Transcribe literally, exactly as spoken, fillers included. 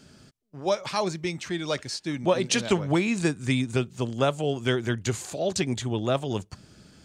What? How is he being treated like a student? Well, in, it's just the way? way that the, the the level they're they're defaulting to a level of